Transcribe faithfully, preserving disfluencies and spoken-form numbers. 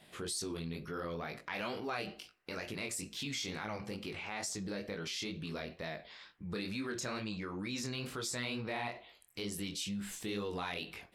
pursuing the girl. Like, I don't like, like, an execution, I don't think it has to be like that or should be like that. But if you were telling me your reasoning for saying that is that you feel like